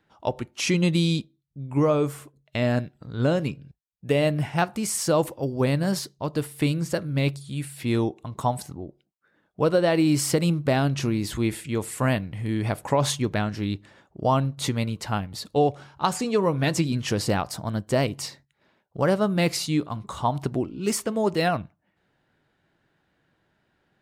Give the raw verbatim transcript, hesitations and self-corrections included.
opportunity, growth, and learning. Then have this self-awareness of the things that make you feel uncomfortable. Whether that is setting boundaries with your friend who have crossed your boundary one too many times, or asking your romantic interest out on a date. Whatever makes you uncomfortable, list them all down.